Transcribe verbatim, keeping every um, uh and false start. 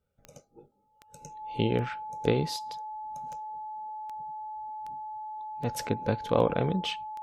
here, paste. Let's get back to our image.